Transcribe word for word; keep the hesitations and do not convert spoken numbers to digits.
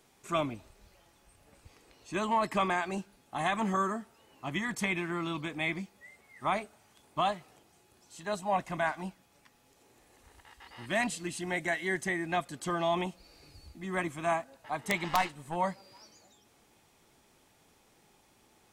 from me. She doesn't want to come at me. I haven't hurt her. I've irritated her a little bit, maybe, right? But she doesn't want to come at me. Eventually, she may get irritated enough to turn on me. Be ready for that. I've taken bites before.